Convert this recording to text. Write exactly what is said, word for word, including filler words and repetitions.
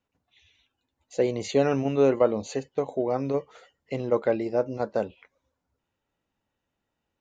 Se inició en el mundo del baloncesto jugando en localidad natal.